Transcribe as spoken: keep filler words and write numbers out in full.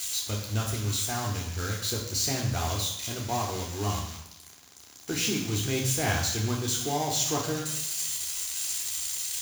but nothing was found in her except the sand ballast and a bottle of rum. Her sheet was made fast, and when the squall struck her,